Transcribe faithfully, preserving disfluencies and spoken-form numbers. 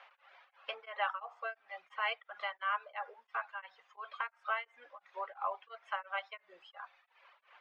In der darauffolgenden Zeit unternahm er umfangreiche Vortragsreisen und wurde Autor zahlreicher Bücher.